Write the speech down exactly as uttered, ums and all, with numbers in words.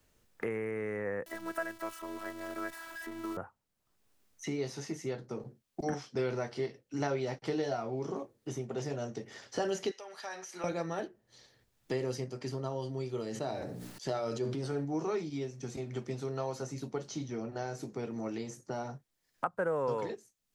Eh, es muy talentoso Eugenio Derbez, sin duda. Sí, eso sí es cierto. Uf, de verdad que la vida que le da a Burro es impresionante. O sea, no es que Tom Hanks lo haga mal, pero siento que es una voz muy gruesa. O sea, yo pienso en Burro y es, yo, sien- yo pienso en una voz así súper chillona, súper molesta. Ah, ¿No pero crees?